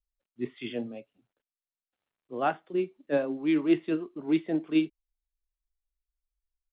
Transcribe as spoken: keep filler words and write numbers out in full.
decision making. Lastly, uh, we recently